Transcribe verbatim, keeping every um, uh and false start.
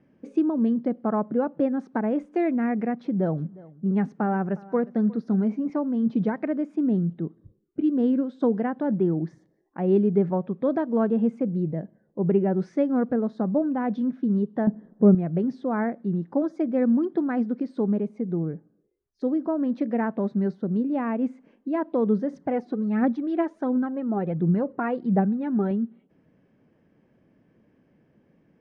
Esse momento é próprio apenas para externar gratidão. Minhas palavras, portanto, são essencialmente de agradecimento. Primeiro, sou grato a Deus. A Ele devoto toda a glória recebida. Obrigado, Senhor, pela sua bondade infinita, por me abençoar e me conceder muito mais do que sou merecedor. Sou igualmente grato aos meus familiares e a todos expresso minha admiração na memória do meu pai e da minha mãe,